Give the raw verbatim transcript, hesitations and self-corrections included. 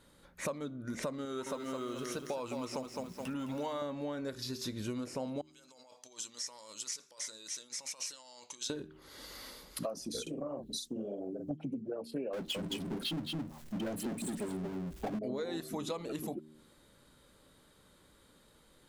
ça me, ça me, ça me, je sais pas, je me sens plus, moins, moins énergétique, je me sens moins bien dans ma peau, je me sens, je sais pas, c'est, c'est une sensation que j'ai. Bah, c'est sûr, hein, parce qu'il y a beaucoup de bienfaits, hein, tu, tu, tu, tu, bienfaits, ouais, il faut jamais, il faut